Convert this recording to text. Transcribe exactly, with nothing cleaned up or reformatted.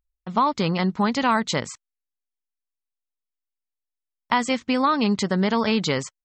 vaulting and pointed arches. As if belonging to the Middle Ages,